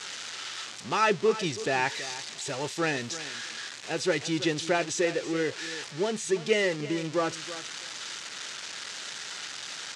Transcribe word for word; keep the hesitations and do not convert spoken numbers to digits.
MyBookie's back. Sell a friend. That's right, T-Gens. Proud to say that we're once again being brought to